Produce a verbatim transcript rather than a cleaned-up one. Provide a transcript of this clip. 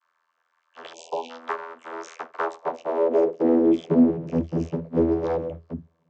Il s'agit donc d'une séquence confinée d'évolution du déficit nominal.